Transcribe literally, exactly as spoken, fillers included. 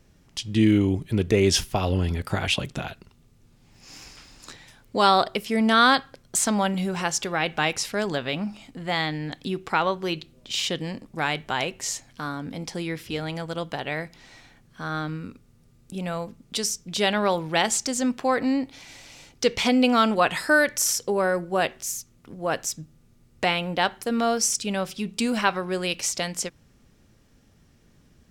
to do in the days following a crash like that? Well, if you're not someone who has to ride bikes for a living, then you probably shouldn't ride bikes um, until you're feeling a little better. Um, you know, just general rest is important. Depending on what hurts or what's what's banged up the most, you know, if you do have a really extensive